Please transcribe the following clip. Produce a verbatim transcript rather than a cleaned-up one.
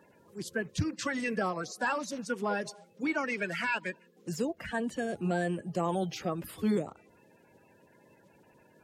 We spent two trillion dollars, thousands of lives. We don't even have it. So kannte man Donald Trump früher.